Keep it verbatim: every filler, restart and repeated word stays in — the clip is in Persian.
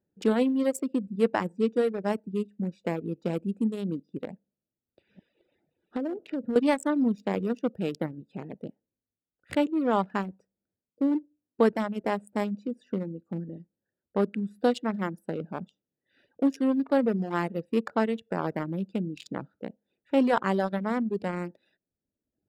جایی میرسه که دیگه از یه جایی به بعد دیگه یک مشتری جدیدی نمیگیره. حالا اون چطوری اصلا مشتریاشو پیدا میکرده؟ خیلی راحت. اون با دم دستن چیز شروع میکنه، با دوستاش و همسایه‌هاش. اون شروع میکنه به معرفی کارش به آدمایی که میشناخته. خیلی علاقه‌مند بودن